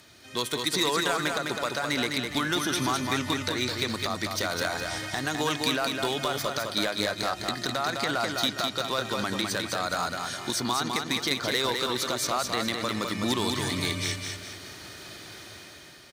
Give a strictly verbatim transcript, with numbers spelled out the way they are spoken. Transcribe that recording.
दोस्तों किसी और ड्रामे का तो पता नहीं, लेकिन कुल्लूस उस्मान बिल्कुल तारीख के मुताबिक चल रहा है। एनागोल किला दो बार फतह किया गया था। इक़्तिदार के लालची ताकतवर घमंडी सरदारान उस्मान के पीछे खड़े होकर उसका साथ देने पर मजबूर हो जाएंगे।